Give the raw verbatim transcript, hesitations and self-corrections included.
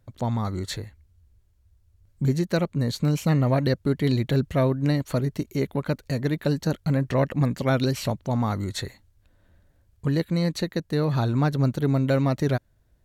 આપવામાં આવ્યું છે. બીજી તરફ નેશનલ્સના નવા ડેપ્યુટી લિટલ પ્રાઉડને ફરીથી એક વખત એગ્રીકલ્ચર અને ડ્રોટ મંત્રાલય સોંપવામાં આવ્યું છે. ઉલ્લેખનીય છે કે તેઓ હાલમાં જ મંત્રીમંડળમાંથી